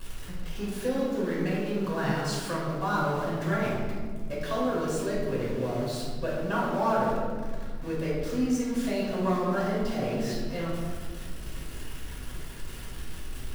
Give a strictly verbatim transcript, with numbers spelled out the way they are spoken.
He filled the remaining glass from the bottle and drank. A colorless liquid it was, but not water, with a pleasing faint aroma and taste, and a